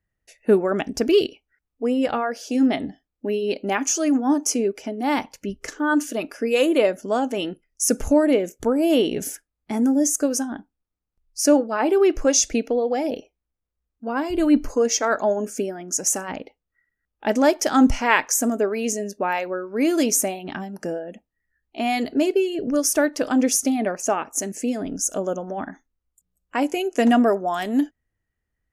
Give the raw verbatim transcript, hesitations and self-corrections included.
who we're meant to be. We are human. We naturally want to connect, be confident, creative, loving, supportive, brave, and the list goes on. So why do we push people away? Why do we push our own feelings aside? I'd like to unpack some of the reasons why we're really saying I'm good, and maybe we'll start to understand our thoughts and feelings a little more. I think the number one